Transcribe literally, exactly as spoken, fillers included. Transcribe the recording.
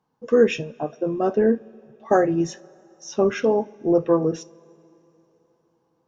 version of the Mother Party's social liberalism.